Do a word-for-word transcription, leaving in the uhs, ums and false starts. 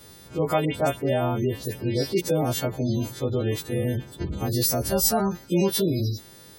Localitatea este pregătită, așa cum vă dorește majestatea sa. Îi mulțumim